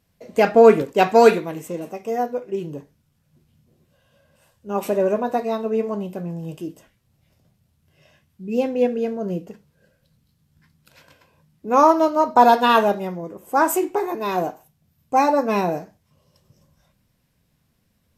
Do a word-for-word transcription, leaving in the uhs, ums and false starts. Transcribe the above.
Te apoyo, te apoyo, Maricela. Está quedando linda. No, fuera de broma, está quedando bien bonita mi muñequita. Bien, bien, bien bonita. No, no, no, para nada, mi amor. Fácil para nada. Para nada.